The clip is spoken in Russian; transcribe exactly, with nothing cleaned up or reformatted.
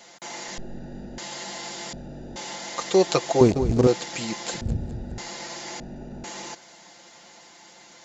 Кто такой Брэд Питт?